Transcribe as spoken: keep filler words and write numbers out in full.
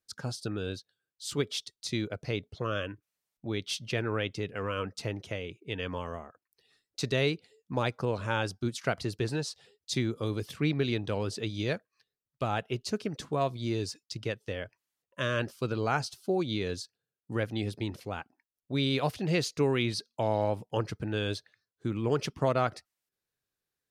customers switched to a paid plan, which generated around ten K in M R R. Today, Michael has bootstrapped his business to over three million dollars a year, but it took him twelve years to get there. And for the last four years, revenue has been flat. We often hear stories of entrepreneurs who launch a product,